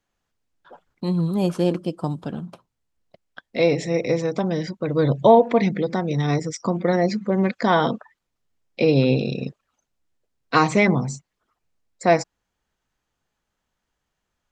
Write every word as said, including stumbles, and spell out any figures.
Ujú, ese es el que compro. Ese, ese también es súper bueno. O, por ejemplo, también a veces compro en el supermercado eh, acemas, ¿sabes?